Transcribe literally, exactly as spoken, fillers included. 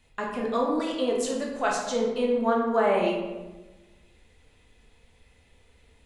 I can only answer the question in one way.